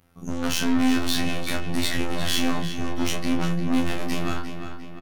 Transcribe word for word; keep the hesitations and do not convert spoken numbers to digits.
No sabia si cap discriminació positiva ni negativa.